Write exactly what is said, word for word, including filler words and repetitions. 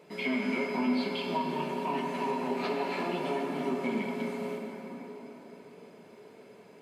Canada one six one one five cargo for further